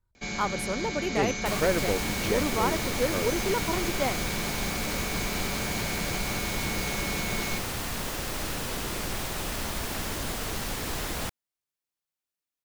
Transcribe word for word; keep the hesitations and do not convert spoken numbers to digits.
அவர் சொன்னபடி டயட் கடைபிடிச்சேன். ஒரு வாரத்துக்கு ஒரு கிலோ குறைஞ்சிட்டேன்.